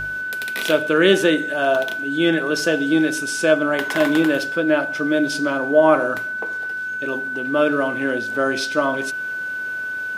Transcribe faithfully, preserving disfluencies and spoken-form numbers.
So if there is a, uh, a unit, let's say the unit's a seven or eight ton unit that's putting out a tremendous amount of water, it'll, the motor on here is very strong. It's